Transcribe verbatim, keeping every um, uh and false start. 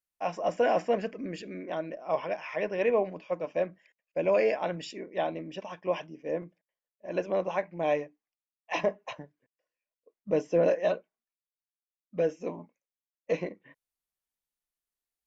أص أصل أصل مش هت مش يعني أو حاجا حاجات غريبة ومضحكة فاهم، فاللي هو إيه أنا مش يعني مش هاضحك لوحدي فاهم، لازم أنا أضحّك معايا. بس يعني بس